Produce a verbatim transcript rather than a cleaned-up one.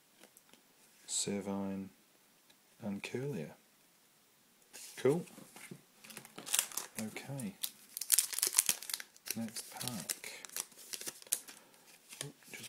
Servine and Kirlia. Cool. Okay. Next pack. Oh, just